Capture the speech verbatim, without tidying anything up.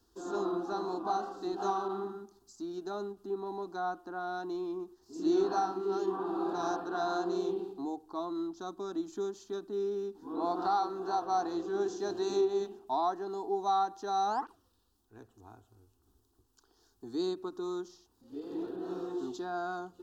samupasthitam sidanti mama gatrani sidanti gatrani mukham saparishusyati mukham saparishusyati. Arjuna uvacha. Next verse. Vepatush ja